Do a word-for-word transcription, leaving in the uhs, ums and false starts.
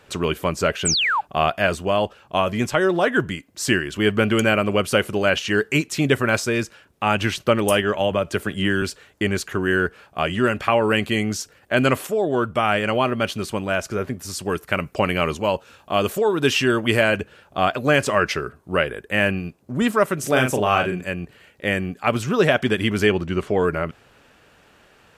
It's a really fun section uh, as well. Uh, the entire Liger Beat series. We have been doing that on the website for the last year. eighteen different essays on Jushin Thunder Liger, all about different years in his career. Uh, year-end power rankings. And then a forward by, and I wanted to mention this one last because I think this is worth kind of pointing out as well. Uh, the forward this year, we had uh, Lance Archer write it. And we've referenced Lance, Lance a lot, and, and, and I was really happy that he was able to do the forward. And I'm,